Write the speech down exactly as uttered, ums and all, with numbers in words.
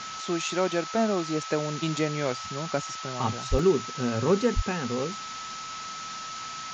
Și Roger Penrose este un ingenios, nu? Ca să spunem așa. Absolut. Roger Penrose